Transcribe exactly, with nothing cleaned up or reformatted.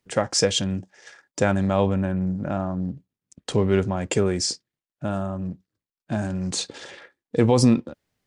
track session down in Melbourne and um, tore a bit of my Achilles. Um, and it wasn't